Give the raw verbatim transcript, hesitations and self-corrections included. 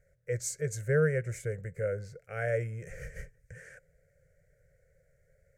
it's it's very interesting because I